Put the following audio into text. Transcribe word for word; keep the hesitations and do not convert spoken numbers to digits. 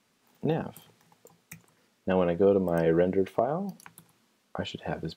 nav. Now when I go to my rendered file, I should have this